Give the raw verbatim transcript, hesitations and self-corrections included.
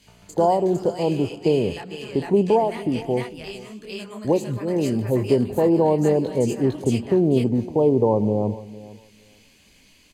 starting to understand, particularly black people, what game has been played on them and is continuing to be played on them